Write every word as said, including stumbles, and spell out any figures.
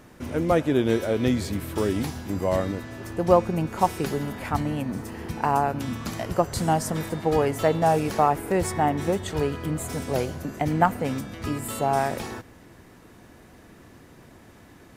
And make it an, an easy, free environment. The welcoming coffee when you come in, um, got to know some of the boys. They know you by first name virtually instantly, and nothing is uh,